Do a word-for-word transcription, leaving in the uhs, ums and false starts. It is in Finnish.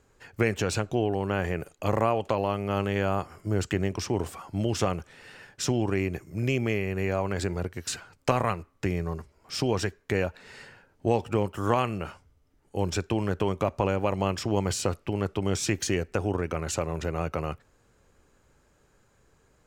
Ventureshän kuuluu näihin rautalangan ja myöskin niin kuin surf-musan suuriin nimiin ja on esimerkiksi Tarantinon suosikkeja. Walk Don't Run on se tunnetuin kappale ja varmaan Suomessa tunnettu myös siksi, että Hurrikanes on sen aikanaan